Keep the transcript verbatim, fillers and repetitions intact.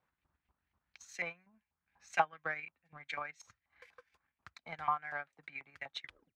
sing, celebrate, and rejoice in honor of the beauty that you